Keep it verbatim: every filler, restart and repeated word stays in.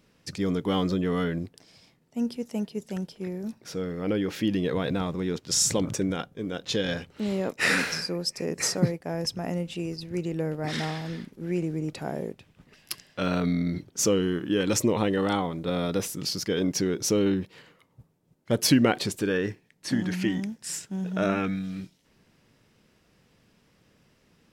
particularly on the grounds on your own. Thank you, thank you, thank you. So I know you're feeling it right now, the way you're just slumped in that in that chair. Yep, I'm exhausted. Sorry, guys, my energy is really low right now. I'm really, really tired. Um. So yeah, let's not hang around. Uh, let's let's just get into it. So we had two matches today, two mm-hmm. defeats. Mm-hmm. Um.